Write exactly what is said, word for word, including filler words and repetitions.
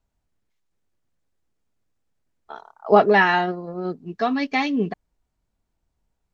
Ờ, hoặc là có mấy cái người